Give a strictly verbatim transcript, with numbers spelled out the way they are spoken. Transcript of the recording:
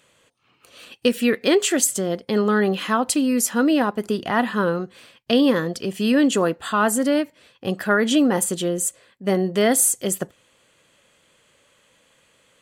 If you're interested in learning how to use homeopathy at home, and if you enjoy positive, encouraging messages, then this is the